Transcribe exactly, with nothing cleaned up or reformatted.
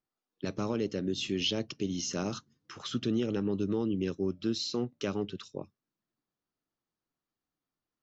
La parole est à Monsieur Jacques Pélissard, pour soutenir l'amendement numéro deux cent quarante-trois.